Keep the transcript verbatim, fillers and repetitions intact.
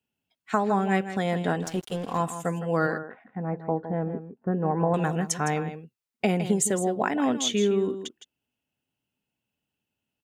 how long I planned on taking off from work, and I told him the normal amount of time. And he said, well, why don't you